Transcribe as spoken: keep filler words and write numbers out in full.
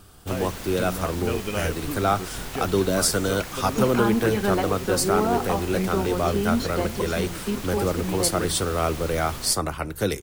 මොක්තු වෙලා කරුණු පැහැදිලි කළා. අද උදෑසන හත වන විට ඡන්ද මධ්‍යස්ථාන වෙත ඇවිල්ලා ඡන්දේ භාවිතා කරන්න කියලායි මැතිවරණ කොමසාරිස් ජෙනරාල්වරයා සඳහන් කළේ.